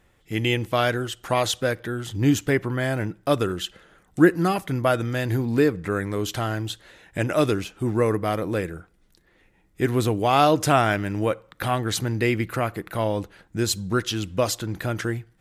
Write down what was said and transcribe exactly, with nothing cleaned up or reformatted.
Indian fighters, prospectors, newspapermen, and others, written often by the men who lived during those times and others who wrote about it later. It was a wild time in what Congressman Davy Crockett called this britches-bustin' country.